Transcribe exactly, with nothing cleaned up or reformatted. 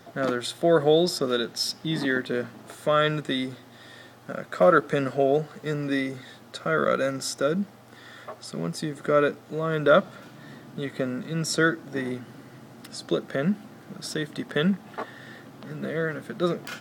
Now there's four holes so that it's easier to find the uh, cotter pin hole in the tie rod end stud. So once you've got it lined up, you can insert the split pin, the safety pin, in there, and if it doesn't